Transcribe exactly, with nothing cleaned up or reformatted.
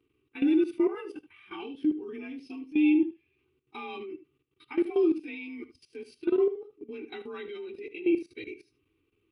And then as far as how to organize something, um, I follow the same system whenever I go into any space.